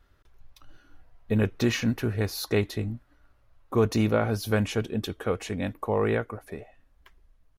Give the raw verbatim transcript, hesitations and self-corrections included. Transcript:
In addition to his skating, Godiva has ventured into coaching and choreography.